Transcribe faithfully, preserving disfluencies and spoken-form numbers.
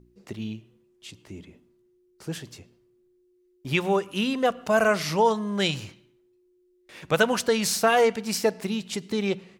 три, четыре. Слышите? Его имя пораженный. Потому что Исайя пятьдесят три, четыре